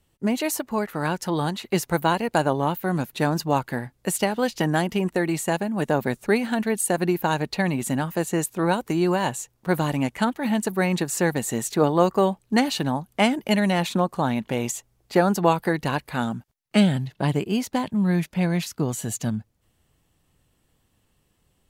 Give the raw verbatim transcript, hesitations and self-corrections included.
Major support for Out to Lunch is provided by the law firm of Jones Walker, established in nineteen thirty-seven with over three hundred seventy-five attorneys in offices throughout the U S, providing a comprehensive range of services to a local, national, and international client base. jones walker dot com. And by the East Baton Rouge Parish School System.